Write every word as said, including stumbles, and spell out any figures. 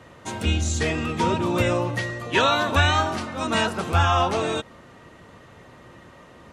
Peace and goodwill, you're welcome as the flowers.